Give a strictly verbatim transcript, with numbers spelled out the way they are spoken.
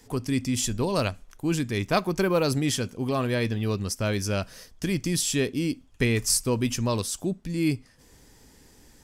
oko tri tisuće dolara. Kužite, i tako treba razmišljati. Uglavnom ja idem nju odmah staviti za tri tisuće petsto. Biću malo skuplji.